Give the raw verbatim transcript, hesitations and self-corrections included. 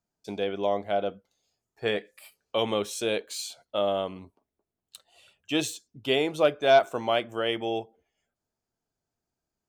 and David Long had a pick almost six. Um, just games like that from Mike Vrabel